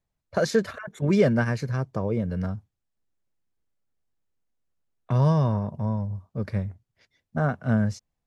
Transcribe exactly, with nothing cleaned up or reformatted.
他是他主演的还是他导演的呢？哦哦，OK，那嗯。